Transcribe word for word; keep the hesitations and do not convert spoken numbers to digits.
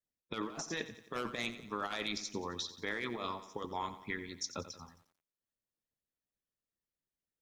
The russet Burbank variety stores very well for long periods of time.